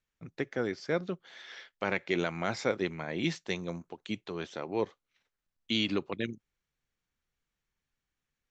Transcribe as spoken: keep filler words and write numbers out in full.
manteca de cerdo para que la masa de maíz tenga un poquito de sabor. Y lo ponemos,